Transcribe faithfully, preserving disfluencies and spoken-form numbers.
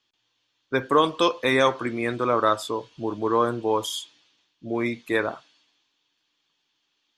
de pronto ella oprimiendo el abrazo, murmuró en voz muy queda: